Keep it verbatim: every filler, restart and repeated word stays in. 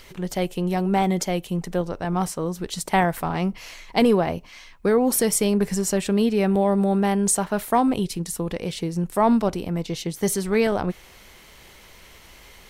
People are taking, young men are taking to build up their muscles, which is terrifying. Anyway, we're also seeing, because of social media, more and more men suffer from eating disorder issues and from body image issues. This is real, and we